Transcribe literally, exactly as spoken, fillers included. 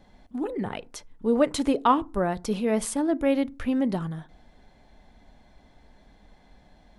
One night, we went to the opera to hear a celebrated prima donna.